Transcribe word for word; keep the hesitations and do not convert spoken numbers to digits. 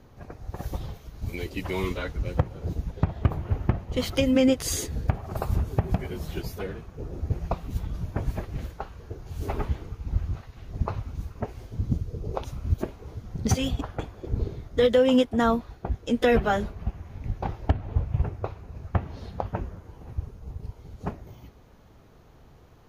And they keep going back to back to back. fifteen minutes. It's just thirty. You see? They're doing it now. Interval.